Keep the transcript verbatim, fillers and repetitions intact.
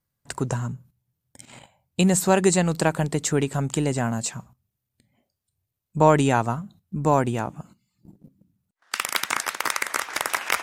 धाम। इन स्वर्ग जन उत्तराखंड ते छोड़ी हम किले जाना छा। बॉडी आवा बॉडी आवा।